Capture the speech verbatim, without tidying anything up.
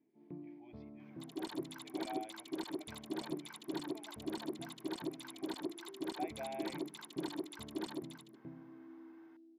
Il faut aussi deux jours. Et voilà, moi je vous dis à la prochaine. Bye bye.